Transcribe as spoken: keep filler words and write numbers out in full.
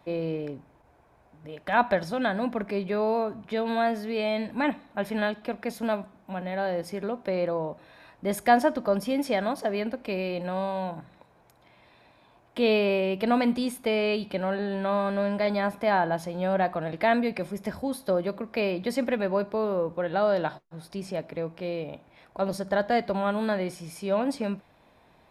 eh, de cada persona, ¿no? Porque yo, yo más bien, bueno, al final creo que es una manera de decirlo, pero descansa tu conciencia, ¿no? Sabiendo que no, que, que no mentiste y que no, no, no engañaste a la señora con el cambio y que fuiste justo. Yo creo que yo siempre me voy por, por el lado de la justicia. Creo que cuando se trata de tomar una decisión, siempre